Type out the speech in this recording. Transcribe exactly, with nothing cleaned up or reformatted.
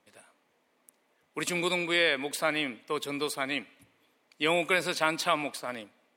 우리 중고등부의 목사님, 또 전도사님, 영어권에서 잔차 목사님,